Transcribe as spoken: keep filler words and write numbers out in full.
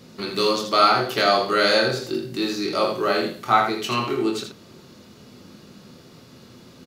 Endorsed by Cal Brass, the Dizzy Upright Pocket Trumpet, which